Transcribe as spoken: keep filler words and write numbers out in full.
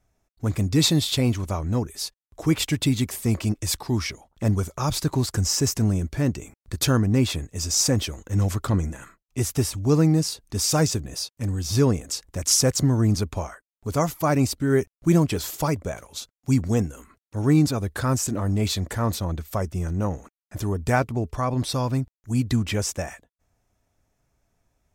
When conditions change without notice, quick strategic thinking is crucial. And with obstacles consistently impending, determination is essential in overcoming them. It's this willingness, decisiveness, and resilience that sets Marines apart. With our fighting spirit, we don't just fight battles, we win them. Marines are the constant our nation counts on to fight the unknown. And through adaptable problem solving, we do just that.